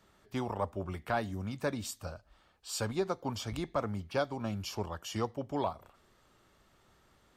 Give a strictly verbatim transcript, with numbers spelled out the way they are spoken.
L'objectiu republicà i unitarista s'havia d'aconseguir per mitjà d'una insurrecció popular.